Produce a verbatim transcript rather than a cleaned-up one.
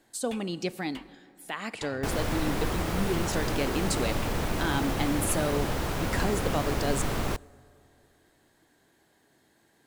so many different factors, like when you, if you really start to get into it. Um, and so because the public does